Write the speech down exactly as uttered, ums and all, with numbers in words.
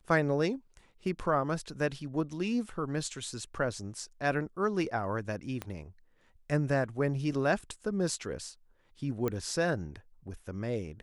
Finally, he promised that he would leave her mistress's presence at an early hour that evening, and that when he left the mistress, he would ascend with the maid.